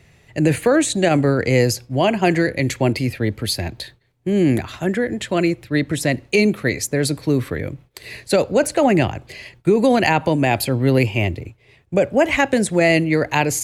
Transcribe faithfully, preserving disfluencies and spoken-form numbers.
And the first number is one hundred twenty-three percent. Hmm, one hundred twenty-three percent increase. There's a clue for you. So what's going on? Google and Apple Maps are really handy. But what happens when you're out of